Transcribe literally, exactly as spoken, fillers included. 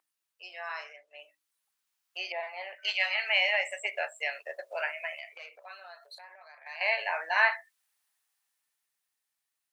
Y yo, ay, Dios mío. Y yo en el, y yo en el medio de esa situación, que te podrás imaginar. Y ahí fue cuando entonces lo agarré a él, a hablar.